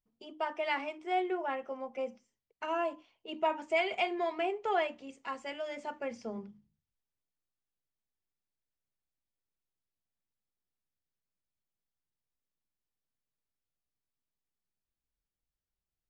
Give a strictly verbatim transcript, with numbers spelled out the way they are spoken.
y para que la gente del lugar como que, ay, y para hacer el momento X, hacerlo de esa persona.